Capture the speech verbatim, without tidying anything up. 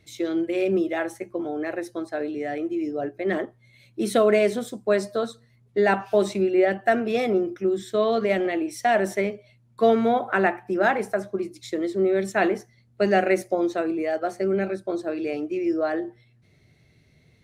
de mirarse como una responsabilidad individual penal, y sobre esos supuestos la posibilidad también incluso de analizarse cómo al activar estas jurisdicciones universales, pues la responsabilidad va a ser una responsabilidad individual